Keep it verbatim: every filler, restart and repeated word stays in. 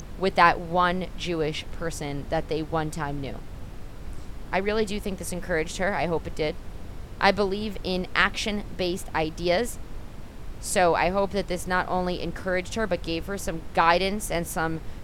with that one Jewish person that they one time knew. I really do think this encouraged her. I hope it did. I believe in action-based ideas. So I hope that this not only encouraged her, but gave her some guidance and some